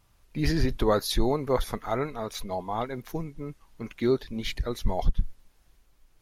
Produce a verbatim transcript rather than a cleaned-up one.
Diese Situation wird von allen als normal empfunden und gilt nicht als Mord.